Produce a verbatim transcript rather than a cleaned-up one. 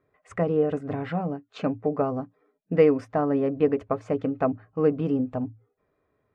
Скорее раздражала, чем пугала. Да и устала я бегать по всяким там лабиринтам.